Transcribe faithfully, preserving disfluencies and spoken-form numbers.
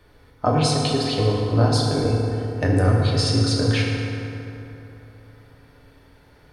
Others accused him of blasphemy, and now he seeks sanction.